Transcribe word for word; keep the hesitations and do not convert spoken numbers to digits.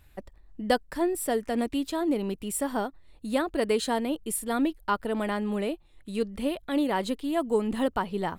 दख्खन सल्तनतीच्या निर्मितीसह, या प्रदेशाने इस्लामिक आक्रमणांमुळे युद्धे आणि राजकीय गोंधळ पाहिला.